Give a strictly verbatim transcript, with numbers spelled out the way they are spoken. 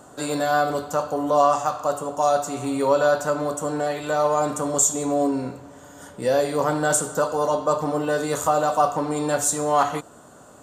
الذين آمنوا اتقوا الله حق تقاته ولا تموتن إلا وأنتم مسلمون. يا أيها الناس اتقوا ربكم الذي خلقكم من نفس واحدة